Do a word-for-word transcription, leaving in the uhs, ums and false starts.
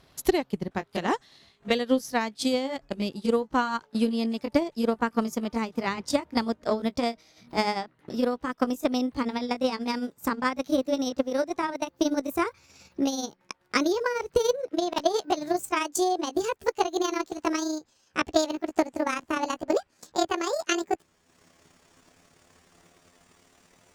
ස්ත්‍රයක් ඉදිරිපත් කළා. බෙලරුස් රාජ්‍ය මේ යුරෝපා යුනියන් එකට යුරෝපා කොමිසමට අයිති රාජ්‍යයක්. නමුත් ඔවුන්ට යුරෝපා කොමිසමෙන් පනවලද යම් යම් සම්බාධක හේතුවෙන් ඊට විරෝධතාව දැක්වීම උදෙසා මේ අනියමාර්ථයෙන් මේ වැඩේ බෙලරුස් රාජ්‍යයේ මැදිහත්ව කරගෙන යනවා කියලා තමයි අපිට ඒ වෙනකොට තොරතුරු වාර්තා වෙලා තිබුණේ. ඒ තමයි අනිකුත්